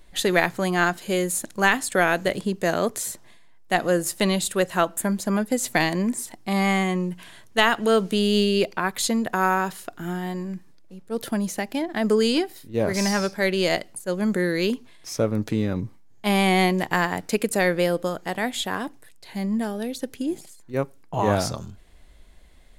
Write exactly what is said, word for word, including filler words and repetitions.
actually raffling off his last rod that he built that was finished with help from some of his friends. And that will be auctioned off on April twenty-second, I believe. Yes. We're going to have a party at Sylvan Brewery. seven p.m. And uh, tickets are available at our shop, ten dollars a piece. Yep. Awesome.